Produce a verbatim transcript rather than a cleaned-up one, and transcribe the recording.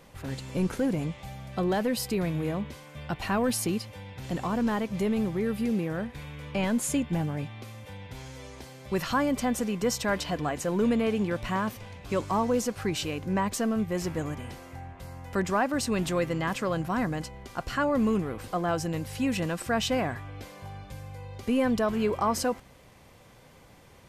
including a leather steering wheel, a power seat, an automatic dimming rearview mirror, and seat memory. With high-intensity discharge headlights illuminating your path, you'll always appreciate maximum visibility. For drivers who enjoy the natural environment, a power moonroof allows an infusion of fresh air. B M W also